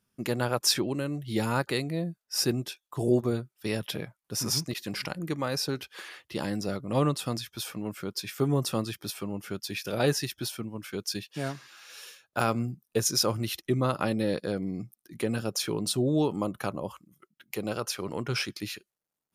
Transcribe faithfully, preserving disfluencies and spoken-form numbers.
Generationen, Jahrgänge sind grobe Werte. Das mhm. ist nicht in Stein gemeißelt. Die einen sagen neunundzwanzig bis fünfundvierzig, fünfundzwanzig bis fünfundvierzig, dreißig bis fünfundvierzig. Ja. Ähm, es ist auch nicht immer eine ähm, Generation so. Man kann auch Generationen unterschiedlich